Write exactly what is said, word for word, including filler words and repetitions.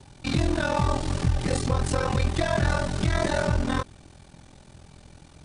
You know, 'cause one time we got up, get up now.